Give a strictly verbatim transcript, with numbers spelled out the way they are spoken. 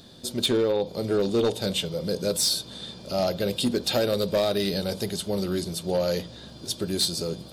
This material under a little tension, that's uh, going to keep it tight on the body, and I think it's one of the reasons why this produces a,